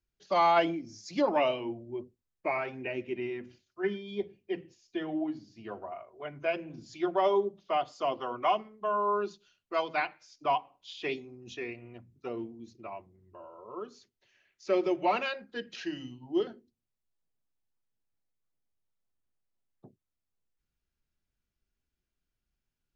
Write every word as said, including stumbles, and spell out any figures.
psi zero by negative three, it's still zero. And then zero plus other numbers, well, that's not changing those numbers. So the one and the two